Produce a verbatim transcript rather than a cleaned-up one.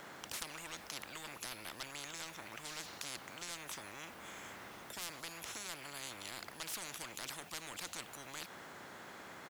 ทำธุรกิจร่วมกันอ่ะมันมีเรื่องของธุรกิจเรื่องของความเป็นเพื่อนอะไรอย่างเงี้ยมันส่งผลกระทบไปหมดถ้าเกิดกูไม่